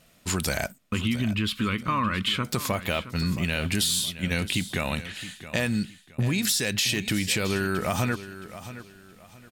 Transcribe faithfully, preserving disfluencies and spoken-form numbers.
over that. Like you that. can just be like, all right, shut the fuck up and, you know, just, you know, keep going. And we've said shit to each other a hundred